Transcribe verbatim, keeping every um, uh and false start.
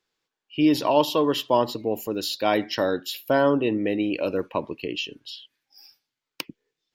He is also responsible for the sky charts found in many other publications.